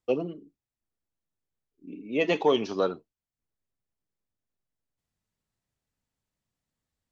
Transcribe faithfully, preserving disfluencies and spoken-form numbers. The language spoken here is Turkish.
Bunların yedek oyuncuların